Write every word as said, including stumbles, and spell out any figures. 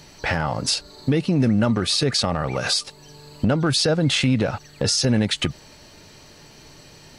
pounds, making them number six on our list. Number seven. Cheetah, a synonym to